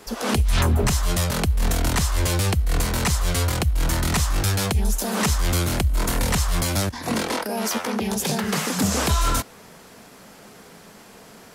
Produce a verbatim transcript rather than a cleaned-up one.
Girls with their nails done.